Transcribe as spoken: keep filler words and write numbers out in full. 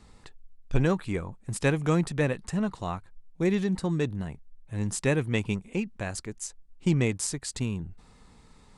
Pinocchio, instead of going to bed at ten o'clock, waited until midnight, and instead of making eight baskets, he made sixteen.